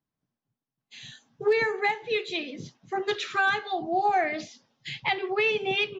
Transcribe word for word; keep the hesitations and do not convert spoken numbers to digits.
We're refugees from the tribal wars, and we need